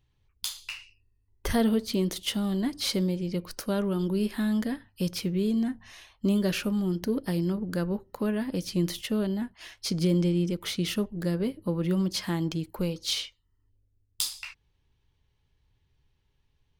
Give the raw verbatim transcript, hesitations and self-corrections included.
Tihariho kintu kyona kishemereire kutwarwa ngu ihanga, ekibiina ningashi omuntu aine obugabe okukora ekintu kyona kigyendereire kushiisha obugabe oburi omu kihandiiko eki.